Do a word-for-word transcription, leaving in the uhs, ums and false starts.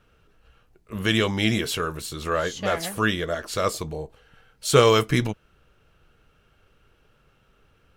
video media services, right? Sure. That's free and accessible. So if people